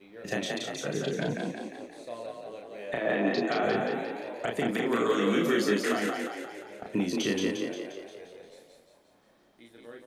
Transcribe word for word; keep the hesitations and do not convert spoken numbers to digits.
attention to it. And uh, I think they were early movers in trying to these gin.